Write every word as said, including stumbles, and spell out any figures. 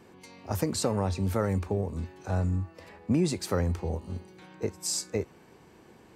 I think songwriting is very important. Um, music's very important. It's, it,